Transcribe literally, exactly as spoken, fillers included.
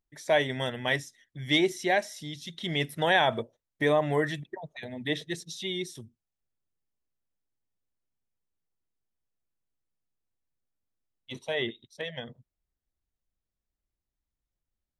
que sair, mano, mas vê se assiste Kimetsu no Yaiba. Pelo amor de Deus, cara, não deixa de assistir isso. Isso aí, isso aí mesmo.